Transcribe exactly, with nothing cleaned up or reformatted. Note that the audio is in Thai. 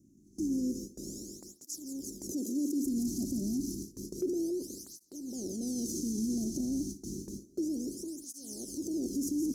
ขอโทษจริงๆนะคะแต่ว่าที่บ้านลำบากมากค่ะแล้วก็ดิฉันต้องหาที่ตลาดที่ชอบ